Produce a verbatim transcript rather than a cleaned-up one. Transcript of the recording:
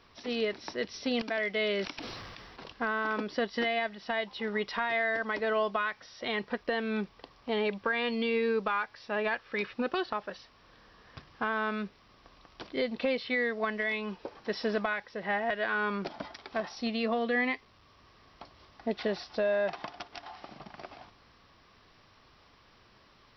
see, it's it's seen better days. Um, so today I've decided to retire my good old box and put them in a brand new box I got free from the post office. Um, in case you're wondering, this is a box that had um, a C D holder in it. It just uh,